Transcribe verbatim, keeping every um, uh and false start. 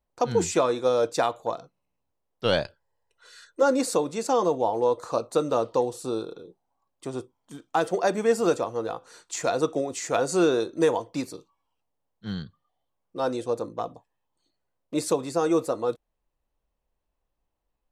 它不需要一个加宽。嗯、对，那你手机上的网络可真的都是，就是按从 I P v 四 的角度上讲，全是公，全是内网地址。嗯，那你说怎么办吧？你手机上又怎么？